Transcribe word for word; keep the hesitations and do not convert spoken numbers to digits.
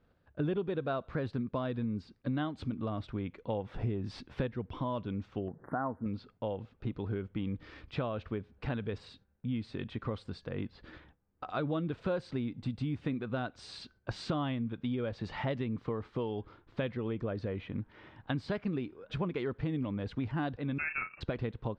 A little bit about President Biden's announcement last week of his federal pardon for thousands of people who have been charged with cannabis usage across the states. I wonder, firstly, do, do you think that that's a sign that the U S is heading for a full federal legalization? And secondly, I just want to get your opinion on this. We had in a Spectator podcast